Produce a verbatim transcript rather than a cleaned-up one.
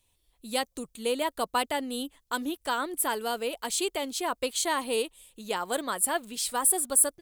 या तुटलेल्या कपाटांनी आम्ही काम चालवावे अशी त्यांची अपेक्षा आहे यावर माझा विश्वासच बसत नाही.